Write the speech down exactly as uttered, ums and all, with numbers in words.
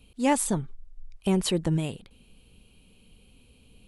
"Yes'm," answered the maid.